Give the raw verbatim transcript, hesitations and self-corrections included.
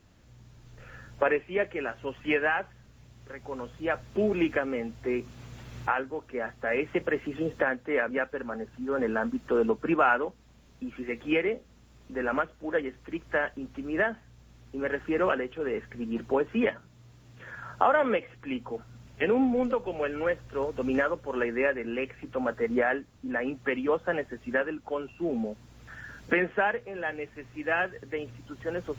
Parecía que la sociedad reconocía públicamente algo que hasta ese preciso instante había permanecido en el ámbito de lo privado y, si se quiere, de la más pura y estricta intimidad, y me refiero al hecho de escribir poesía. Ahora me explico. En un mundo como el nuestro, dominado por la idea del éxito material y la imperiosa necesidad del consumo, pensar en la necesidad de instituciones sociales